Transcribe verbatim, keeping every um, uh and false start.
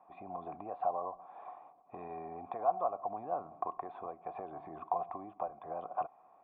hicimos el día sábado, eh, entregando a la comunidad, porque eso hay que hacer, es decir, construir para entregar a la